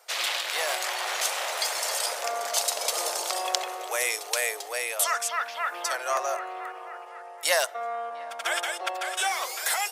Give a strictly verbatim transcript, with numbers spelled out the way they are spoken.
Yeah. Way, way, way up. Turn it all up. Yeah.